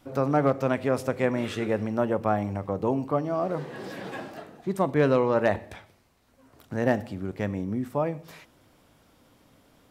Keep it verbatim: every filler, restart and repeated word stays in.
Az megadta neki azt a keménységet, mint nagyapáinknak a donkanyar. Itt van például a rap. Ez egy rendkívül kemény műfaj.